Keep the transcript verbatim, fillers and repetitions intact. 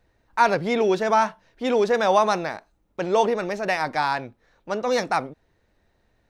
อ่ะแต่พี่รู้ใช่ปะพี่รู้ใช่ไหมว่ามันอ่ะเป็นโรคที่มันไม่แสดงอาการมันต้องอย่างต่ำ